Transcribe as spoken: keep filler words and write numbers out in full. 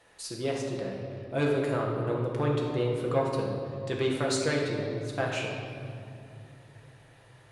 of yesterday, overcome and on the point of being forgotten, to be frustrated in its fashion.